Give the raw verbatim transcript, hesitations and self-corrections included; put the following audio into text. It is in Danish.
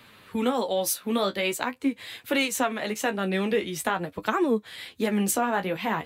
hundrede års, hundrede dages-agtig. Fordi som Alexander nævnte i starten af programmet, jamen så var det jo her